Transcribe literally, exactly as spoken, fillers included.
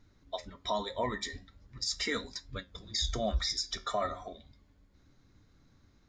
of Nepali origin, was killed when police stormed his Jakarta home.